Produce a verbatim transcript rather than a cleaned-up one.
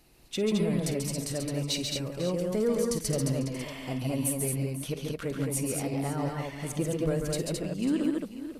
During her attempt to terminate, she failed to terminate, and hence then kept the pregnancy, and now has given birth to a beautiful